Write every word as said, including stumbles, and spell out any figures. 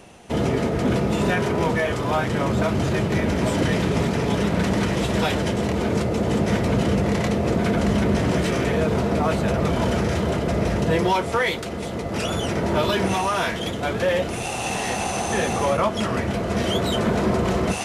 Ci tempi può che vai che ho sempre sempre in ci fai. They more frames. I leave them alone over there. Yeah, quite often.